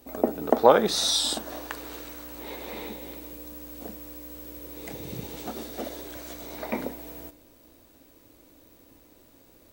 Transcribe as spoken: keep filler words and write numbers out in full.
Put it into place.